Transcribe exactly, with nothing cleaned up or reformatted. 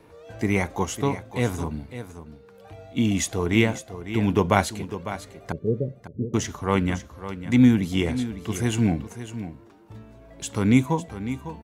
τριακοστό έβδομο. Η ιστορία, η ιστορία του Μουντομπάσκετ. Τα πρώτα είκοσι χρόνια δημιουργίας του θεσμού. Στον ήχο, στον ήχο